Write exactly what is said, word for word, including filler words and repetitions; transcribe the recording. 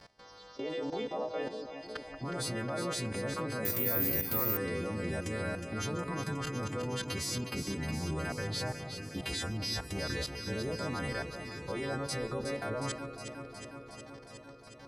Tiene muy papeles. Bueno, sin embargo, sin querer contradecir al director de El hombre y la tierra, nosotros conocemos unos globos que sí que tienen muy buena prensa y que son insaciables, pero de otra manera. Hoy en la noche de COPE hablamos...